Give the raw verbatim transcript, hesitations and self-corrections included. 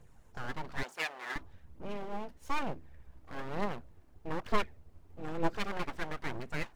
ต่อเป็นแคลเซียมนะอืมซึ่งอ่าหนูเคยหนูหนูเคยทำงานกับฟันมาก่อนไหมจ๊ะ